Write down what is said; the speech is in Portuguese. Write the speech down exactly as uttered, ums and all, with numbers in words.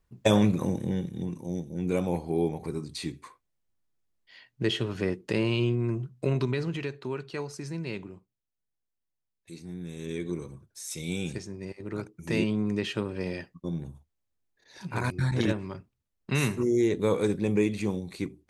É um, um, um, um, um drama horror, uma coisa do tipo. Deixa eu ver. Tem um do mesmo diretor que é o Cisne Negro. Cisne Negro. Sim. Cisne Negro Vi. tem, deixa eu ver, Amo. um Ai, drama. Hum, sei. Eu eu lembrei de um que